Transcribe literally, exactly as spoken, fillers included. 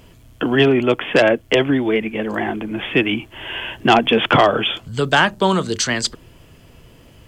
really looks at every way to get around in the city, not just cars. The backbone of the transport